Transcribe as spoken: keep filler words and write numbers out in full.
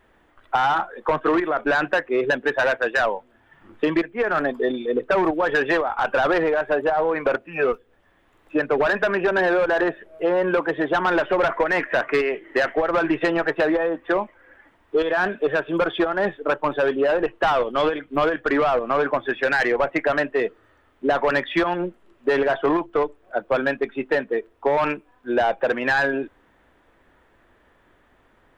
a construir la planta que es la empresa Gas Ayabo. Se invirtieron, el, el, el Estado uruguayo lleva a través de Gas Ayabo invertidos ciento cuarenta millones de dólares en lo que se llaman las obras conexas, que de acuerdo al diseño que se había hecho, eran esas inversiones responsabilidad del Estado, no del, no del privado, no del concesionario. Básicamente la conexión del gasoducto actualmente existente con la terminal